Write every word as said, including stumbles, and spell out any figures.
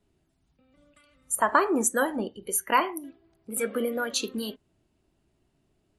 В саванне знойной и бескрайней, где были ночи дней,